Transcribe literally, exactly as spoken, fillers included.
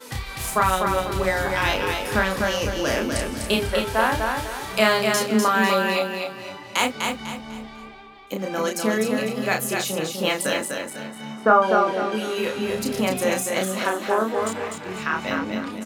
from where I currently live in Ithaca, and my ex in the military got stationed in Kansas. So we moved to Kansas and had a horrible tragedy happen.